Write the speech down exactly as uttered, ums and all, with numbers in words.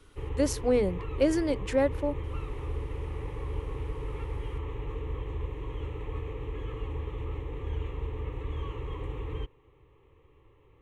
This wind, isn't it dreadful?